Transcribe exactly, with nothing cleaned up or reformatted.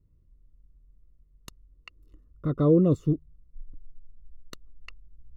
Kakauna su.